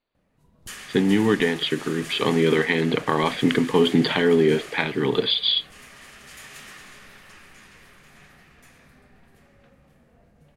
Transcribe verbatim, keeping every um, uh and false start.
The newer dancer groups, on the other hand, are often composed entirely of padralists.